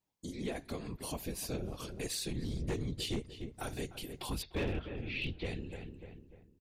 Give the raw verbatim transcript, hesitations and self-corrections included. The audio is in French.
Il y a comme professeur et se lie d'amitié avec Prosper Giquel.